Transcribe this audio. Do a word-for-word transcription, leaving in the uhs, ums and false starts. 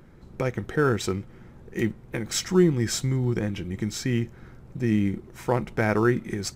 by comparison, a, an extremely smooth engine. You can see the front battery is